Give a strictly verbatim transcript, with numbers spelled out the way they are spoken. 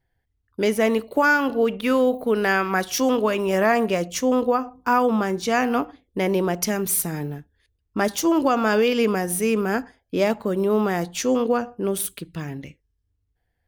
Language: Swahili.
Mezani kwangu juu kuna machungwa yenye rangi ya chungwa au manjano na ni matamu sana. Machungwa mawili mazima yako nyuma ya chungwa nusu kipande.